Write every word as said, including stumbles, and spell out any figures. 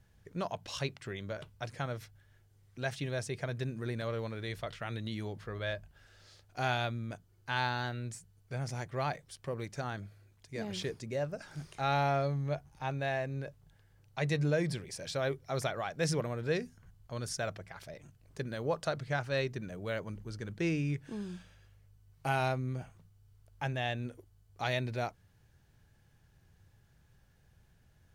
not a pipe dream, but I'd kind of left university, kind of didn't really know what I wanted to do. Fucked around in New York for a bit. Um, and then I was like, right, it's probably time to get yeah. my shit together. Um, and then I did loads of research. So I, I was like, right, this is what I want to do. I want to set up a cafe. Didn't know what type of cafe, didn't know where it was going to be. Mm. Um, and then I ended up